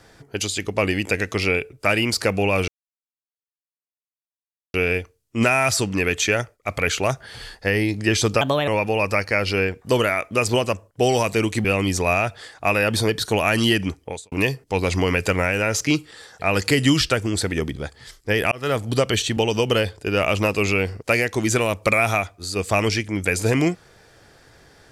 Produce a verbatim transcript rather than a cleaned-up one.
čo ste kopali vy, tak akože tá rímska bola, že, že násobne väčšia a prešla, hej, kdežto tá Bolerová bola taká, že dobrá, nás bola tá poloha tej ruky veľmi zlá, ale ja by som nepiskol ani jednu osobne, poznáš môj meter na jedánsky, ale keď už, tak musia byť obidve. Hej, ale teda v Budapešti bolo dobre, teda až na to, že tak ako vyzerala Praha s fanúšikmi West Hamu,